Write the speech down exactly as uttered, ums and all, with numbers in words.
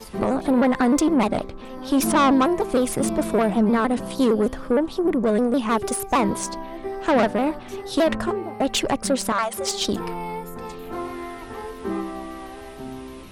And when Undine met it, he saw among the faces before him not a few with whom he would willingly have dispensed. However, he had come there to exercise his cheek.